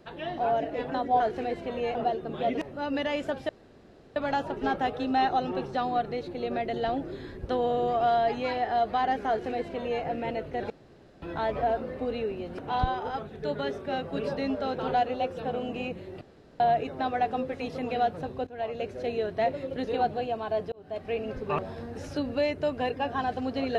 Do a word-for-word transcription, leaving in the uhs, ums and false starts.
और इतना बहुत से मैं इसके लिए वेलकम किया। मेरा ये सबसे बड़ा सपना था कि मैं ओलंपिक्स जाऊं और देश के लिए मेडल लाऊं, तो ये बारह साल से मैं इसके लिए मेहनत कर रही, आज पूरी हुई है जी। अब तो बस कुछ दिन तो थोड़ा रिलैक्स करूंगी, इतना बड़ा कंपटीशन के बाद सबको थोड़ा रिलैक्स चाहिए होता है, फिर उसके बाद वही हमारा जो होता है ट्रेनिंग। सुबह सुबह तो घर का खाना तो मुझे नहीं लगता